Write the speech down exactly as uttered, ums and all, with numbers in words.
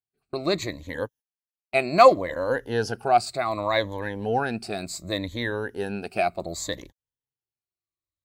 religion here. And nowhere is a crosstown rivalry more intense than here in the capital city.